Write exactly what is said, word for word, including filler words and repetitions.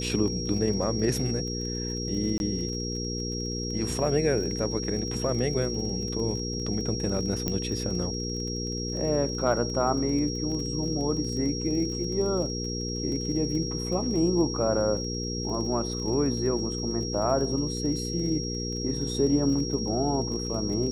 estilo do Neymar mesmo, né? E, e o Flamengo, ele tava querendo ir pro Flamengo, né? Não, não, tô, não tô muito antenado nessa notícia, não. É, cara, tá meio que uns rumores aí que ele queria, que ele queria vir pro Flamengo, cara. Com algumas coisas e alguns comentários. Eu não sei se isso seria muito bom pro Flamengo,